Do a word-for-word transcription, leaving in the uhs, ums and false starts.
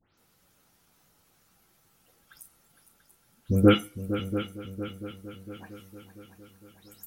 deux